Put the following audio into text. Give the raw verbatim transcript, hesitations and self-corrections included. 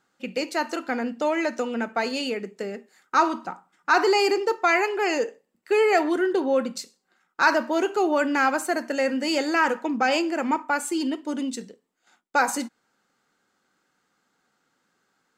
கிட்டே சத்ருக்கணன் தோல்ல தொங்குன பையை எடுத்து அவுத்தான். அதுல இருந்து பழங்கள் கீழே உருண்டு ஓடிச்சு. அதை பொறுக்க ஓடின அவசரத்துல இருந்து எல்லாருக்கும் பயங்கரமா பசின்னு புரிஞ்சுது. பசி